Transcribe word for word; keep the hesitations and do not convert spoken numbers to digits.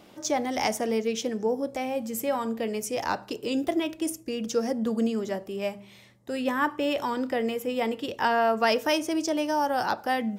Channel acceleration वो होता है जिसे ऑन करने से आपकी इंटरनेट की स्पीड जो है दुगनी हो जाती है। तो यहाँ पे ऑन करने से यानी कि वाईफाई से भी चलेगा और आपका